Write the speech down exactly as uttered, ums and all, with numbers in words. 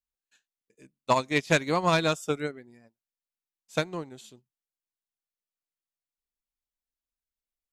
E, dalga geçer gibi ama hala sarıyor beni yani. Sen ne oynuyorsun?